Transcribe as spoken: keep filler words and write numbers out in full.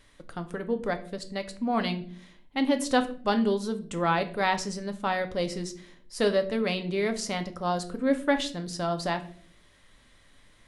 a comfortable breakfast next morning, and had stuffed bundles of dried grasses in the fireplaces so that the reindeer of Santa Claus could refresh themselves after